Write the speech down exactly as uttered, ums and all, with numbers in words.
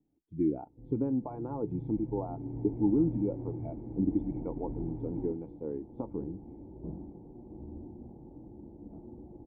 to do that. So then, by analogy, some people ask, if we're willing to do that for a pet, and because we do not want them to undergo unnecessary suffering,